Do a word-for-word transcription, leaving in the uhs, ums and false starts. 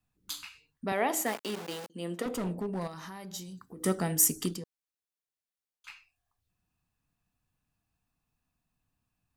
Barasa Idi ni mtoto mkubwa wa Haji kutoka msikiti